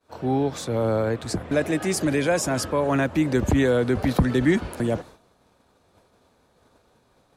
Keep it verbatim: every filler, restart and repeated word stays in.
Course euh, et tout ça. L'athlétisme, déjà, c'est un sport olympique depuis, euh, depuis tout le début. Il y a